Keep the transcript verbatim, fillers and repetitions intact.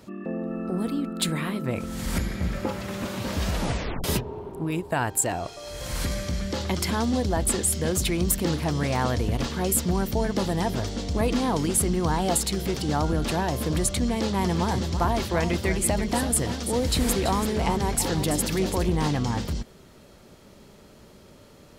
What are you driving? We thought so. At Tom Wood Lexus, those dreams can become reality at a price more affordable than ever. Right now, lease a new I S two fifty all-wheel drive from just two ninety-nine a month. Buy for under thirty-seven thousand dollars. Or choose the all-new N X from just three forty-nine a month.